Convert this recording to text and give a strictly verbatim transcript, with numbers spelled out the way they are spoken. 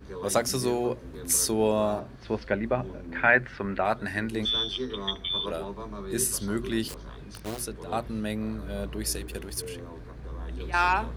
Was sagst du so zur, zur Skalierbarkeit, zum Datenhandling? Oder ist es möglich, große Datenmengen äh, durch Zapier durchzuschicken? Ja,